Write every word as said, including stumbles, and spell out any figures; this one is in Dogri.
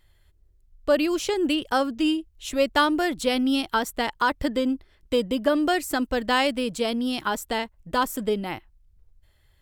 पर्युशण दी अवधि श्वेतांबर जैनियें आस्तै अट्ठ दिन ते दिगंबर संप्रदाय दे जैनियें आस्तै दस दिन ऐ।